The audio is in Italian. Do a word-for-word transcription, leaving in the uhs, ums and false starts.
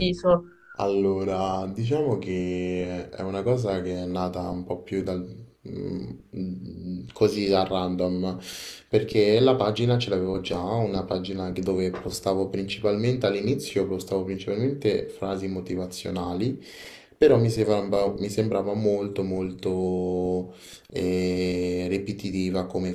viso. Allora, diciamo che è una cosa che è nata un po' più dal, mm, così a random, perché la pagina ce l'avevo già, una pagina che- dove postavo principalmente all'inizio, postavo principalmente frasi motivazionali, però mi sembrava, mi sembrava molto molto eh, ripetitiva come